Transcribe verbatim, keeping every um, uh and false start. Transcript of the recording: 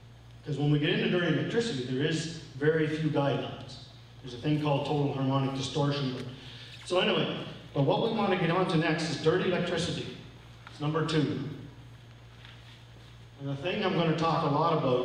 Because when we get into dirty electricity, there is very few guidelines. There's a thing called total harmonic distortion. So anyway, but what we want to get on to next is dirty electricity. It's number two. And the thing I'm going to talk a lot about